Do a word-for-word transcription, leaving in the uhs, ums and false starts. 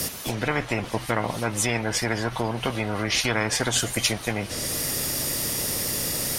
In breve tempo, però, l'azienda si è resa conto di non riuscire a essere sufficientemente